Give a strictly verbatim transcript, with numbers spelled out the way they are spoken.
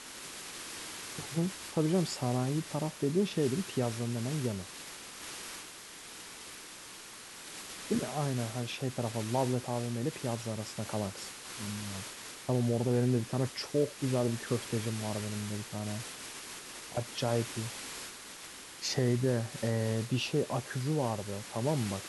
Hı hı. Tabii canım, sanayi taraf dediğin şey değil mi? Piyazların hemen yanı. Değil mi? Aynen, hani şey tarafa Lavlet A V M ile Piazza arasında kalan kısım. Anladım. Tamam, orada benim de bir tane çok güzel bir köftecim var, benim de bir tane. Acayip iyi. Şeyde eee, bir şey akücü vardı, tamam mı bak.